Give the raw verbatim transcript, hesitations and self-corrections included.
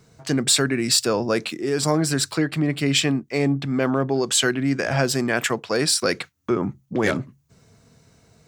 in absurdity still. Like, as long as there's clear communication and memorable absurdity that has a natural place, like, boom, win. Yeah.